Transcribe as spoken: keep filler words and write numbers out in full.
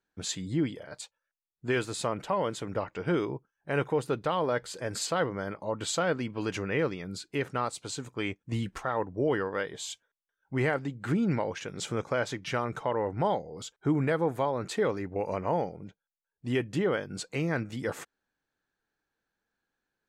M C U yet. There's the Sontarans from Doctor Who, and of course the Daleks and Cybermen are decidedly belligerent aliens, if not specifically the Proud Warrior race. We have the Green Martians from the classic John Carter of Mars, who never voluntarily were unarmed, the Adirans and the Af-